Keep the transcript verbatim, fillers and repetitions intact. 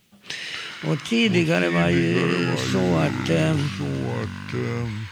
Och tidigare var ju så att... Eh,